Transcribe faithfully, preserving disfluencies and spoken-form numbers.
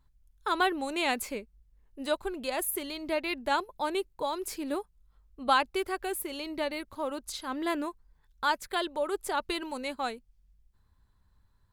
আমার মনে আছে যখন গ্যাস সিলিণ্ডারের দাম অনেক কম ছিল। বাড়তে থাকা সিলিণ্ডারের খরচ সামলানো আজকাল বড় চাপের মনে হয়।